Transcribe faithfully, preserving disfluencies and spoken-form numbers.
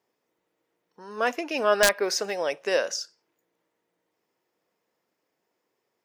My thinking on that goes something like this.